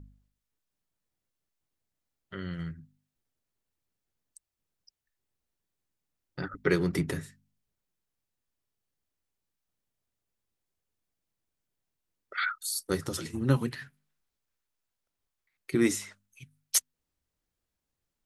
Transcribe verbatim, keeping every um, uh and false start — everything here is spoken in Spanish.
Mm, ah, preguntitas. Pues, no está saliendo una buena. ¿Qué dice?